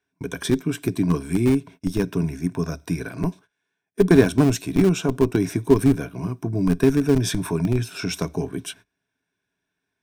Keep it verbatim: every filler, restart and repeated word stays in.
μεταξύ τους και την οδή για τον ειδίποδα τύραννο, επηρεασμένος κυρίως από το ηθικό δίδαγμα που μου μετέδιδαν οι συμφωνίες του Σωστακόβιτς.